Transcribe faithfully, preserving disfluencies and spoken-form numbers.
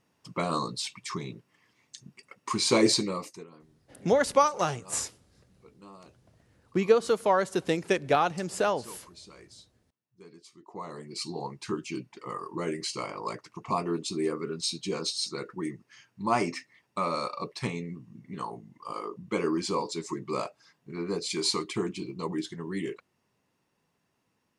the balance between precise enough that I'm... More spotlights. Enough, but not... We go so far as to think that God himself... So precise that it's requiring this long, turgid uh, writing style. Like the preponderance of the evidence suggests that we might uh, obtain, you know, uh, better results if we blah. That's just so turgid that nobody's going to read it.